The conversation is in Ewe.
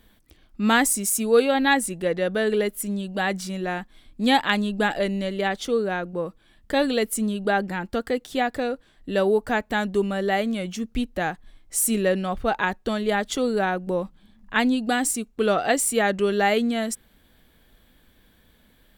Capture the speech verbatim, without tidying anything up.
Marsi si woyɔna zi geɖe be Ɣletinyigba dzĩ la nye anyigba enelia tso Ɣea gbɔ, ke ɣletinyigba gãtɔ kekeake le wo katã dome lae nye Jupiter si le nɔƒe atɔ̃lia tso Ɣea gbɔ. Anyigba si kplɔ esia ɖo lae nye